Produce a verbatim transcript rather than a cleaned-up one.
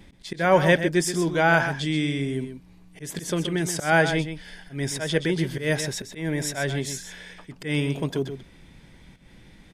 tirar o rap desse lugar de restrição de mensagem. A mensagem é bem diversa, você tem mensagens que tem conteúdo